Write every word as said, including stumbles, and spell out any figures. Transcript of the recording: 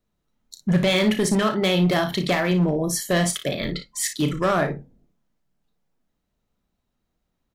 The band was not named after Gary Moore's first band, Skid Row.